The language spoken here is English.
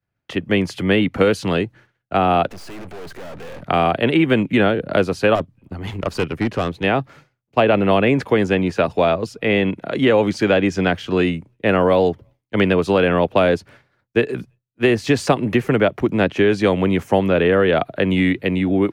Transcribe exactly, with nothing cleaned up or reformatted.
it means to me personally uh, to see the boys go out there. Uh, and even, you know, as I said, I, I mean, I've said it a few times now, played under nineteens, Queensland, New South Wales. And uh, yeah, obviously that isn't actually N R L. I mean, there was a lot of N R L players. There, there's just something different about putting that jersey on when you're from that area and you and you